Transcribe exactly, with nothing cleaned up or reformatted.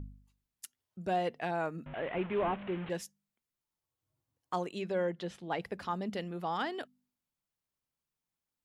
but um, I, I do often just, I'll either just like the comment and move on,